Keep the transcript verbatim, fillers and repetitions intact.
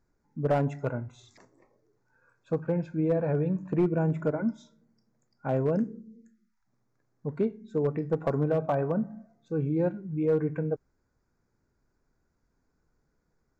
branch currents. So friends, we are having three branch currents, I one. Okay, so what is the formula of I one? So here we have written the